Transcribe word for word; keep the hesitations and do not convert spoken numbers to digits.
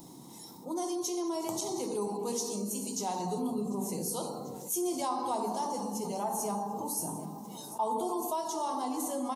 Una din cele mai recente preocupări științifice ale domnului profesor ține de actualitatea din Federația Rusă. Autorul face o analiză mai